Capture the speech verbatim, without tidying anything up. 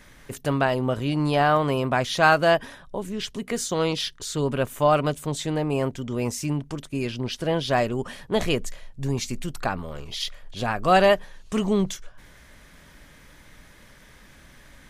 Teve também uma reunião na Embaixada, ouviu explicações sobre a forma de funcionamento do ensino de português no estrangeiro na rede do Instituto Camões. Já agora, pergunto,